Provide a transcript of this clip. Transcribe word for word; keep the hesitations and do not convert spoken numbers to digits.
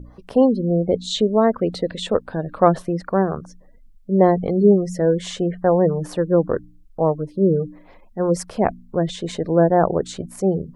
It came to me that she likely took a short-cut across these grounds, and that in doing so she fell in with Sir Gilbert, or with you, and was kept lest she should let out what she'd seen.